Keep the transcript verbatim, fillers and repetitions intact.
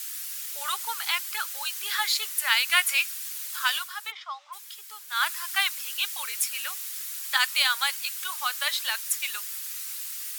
ওরকম একটা ঐতিহাসিক জায়গা যে ভালোভাবে সংরক্ষিত না থাকায় ভেঙে পড়েছিল, তাতে আমার একটু হতাশ লাগছিল।